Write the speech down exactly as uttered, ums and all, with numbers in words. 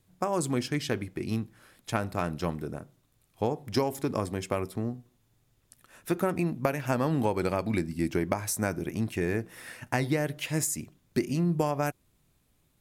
و آزمایش‌های شبیه به این چند تا انجام دادن. خب جا افتاد آزمایش براتون؟ فکر کنم این برای هممون قابل قبوله دیگه، جای بحث نداره. این که اگر کسی به این باور